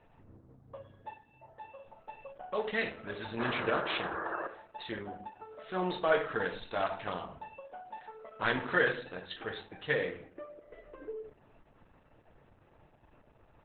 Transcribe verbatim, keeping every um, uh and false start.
Okay, this is an introduction to films by chris dot com. I'm Chris, that's Chris the K.